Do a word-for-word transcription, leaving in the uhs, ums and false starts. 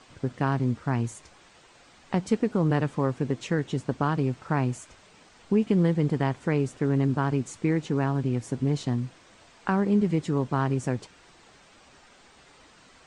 with God in Christ. A typical metaphor for the church is the body of Christ. We can live into that phrase through an embodied spirituality of submission. Our individual bodies are t-